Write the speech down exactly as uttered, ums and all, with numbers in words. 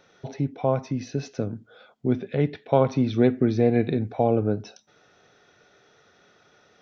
multi-party system, with eight parties represented in Parliament.